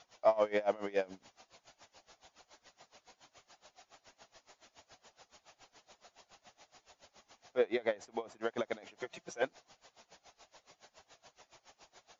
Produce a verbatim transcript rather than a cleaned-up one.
Oh yeah, I remember. Yeah. But yeah, okay. So what? So do you reckon like an extra fifty percent?